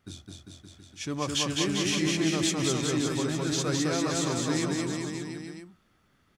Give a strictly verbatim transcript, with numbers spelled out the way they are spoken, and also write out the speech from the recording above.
שמכשירים אישיים מן הסוג הזה יכולים לסייע לסובלים